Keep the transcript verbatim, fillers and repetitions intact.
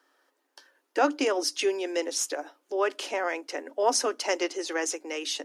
Dugdale's junior minister, Lord Carrington, also tendered his resignation.